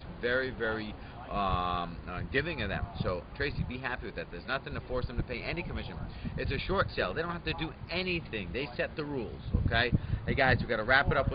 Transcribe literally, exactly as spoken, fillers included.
very, very um, uh, giving of them. So, Tracy, be happy with that. There's nothing to force them to pay any commission. It's a short sale. They don't have to do anything. They set the rules, okay? Hey, guys, we've got to wrap it up.